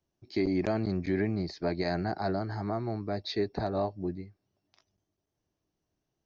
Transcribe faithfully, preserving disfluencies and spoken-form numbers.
که ایران اینجوری نیست وگرنه الان هممون بچه طلاق بودیم